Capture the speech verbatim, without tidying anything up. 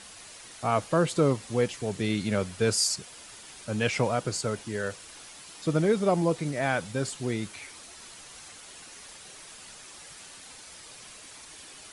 Uh, first of which will be, you know, this initial episode here. So the news that I'm looking at this week